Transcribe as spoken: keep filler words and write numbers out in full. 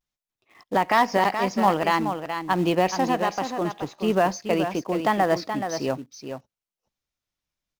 La casa és molt gran, amb diverses etapes constructives que dificulten la descripció.